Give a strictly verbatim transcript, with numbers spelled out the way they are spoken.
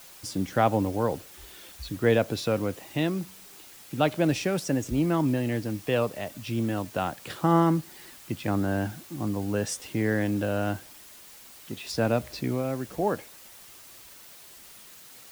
and travel in the world. It's a great episode with him. If you'd like to be on the show, send us an email, millionaires unveiled at gmail dot com. Get you on the on the list here and uh, get you set up to uh, record.